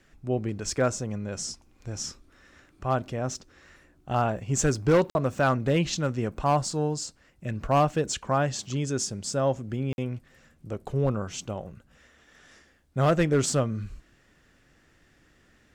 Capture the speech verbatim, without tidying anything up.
we'll be discussing in this this podcast. Uh, he says, built on the foundation of the apostles and prophets, Christ Jesus himself being the cornerstone. Now, I think there's some